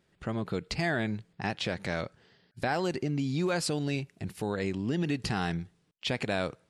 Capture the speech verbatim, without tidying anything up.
Promo code Taran at checkout. Valid in the U S only and for a limited time. Check it out.